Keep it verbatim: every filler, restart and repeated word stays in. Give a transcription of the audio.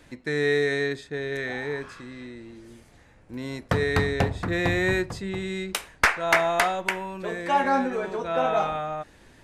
নিতে এসেছি নিতে এসেছি শ্রাবণে